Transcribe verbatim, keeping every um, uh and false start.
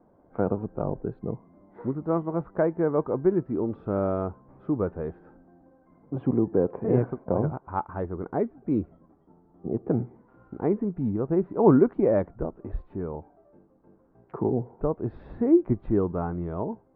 verder vertaald is nog. We moeten trouwens nog even kijken welke ability ons uh, Zubat heeft. Zubat, ja. Hij, hij, hij heeft ook een itempie. Een item. Een itempie, wat heeft hij? Oh, een Lucky Egg, dat is chill. Cool. Dat is zeker chill, Daniel.